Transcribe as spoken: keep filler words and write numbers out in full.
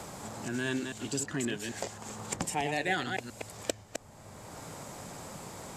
And then you just kind of tie that down.